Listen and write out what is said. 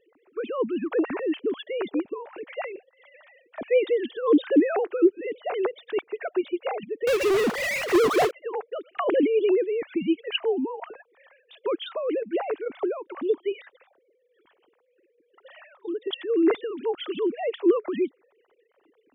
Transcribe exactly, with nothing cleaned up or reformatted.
Maar zo bezoeken huis nog steeds niet mogelijk zijn. Het feestenstation weer open met zijn met strikte capaciteit betekenen. Op dat alle leerlingen weer fysiek naar school mogen. Sportscholen blijven voorlopig nog dicht. Omdat het veel minder volksgezondheid van oppositie.